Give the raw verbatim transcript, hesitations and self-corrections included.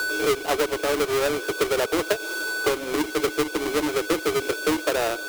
agua potable rural en el sector de la Poza, con mil setecientos millones de pesos de inversión para